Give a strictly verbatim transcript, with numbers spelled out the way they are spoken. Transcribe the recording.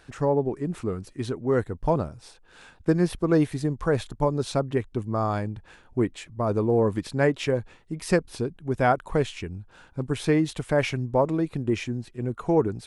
controllable influence is at work upon us, then this belief is impressed upon the subjective mind, which, by the law of its nature, accepts it without question, and proceeds to fashion bodily conditions in accordance